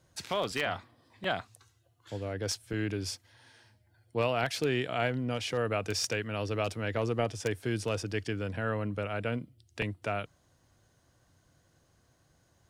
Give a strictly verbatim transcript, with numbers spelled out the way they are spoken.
Suppose, yeah. Yeah. Although I guess food is... Well, actually, I'm not sure about this statement I was about to make. I was about to say food's less addictive than heroin, but I don't think that...